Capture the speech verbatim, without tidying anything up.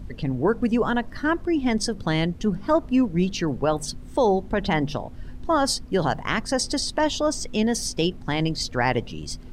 can work with you on a comprehensive plan to help you reach your wealth's full potential. Plus, you'll have access to specialists in estate planning strategies.